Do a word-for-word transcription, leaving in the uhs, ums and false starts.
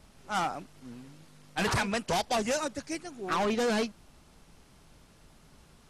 อ่าอันนี้ทำเป็นตอบไปเยอะเอาจะคิดนะกูเอาอีกเลย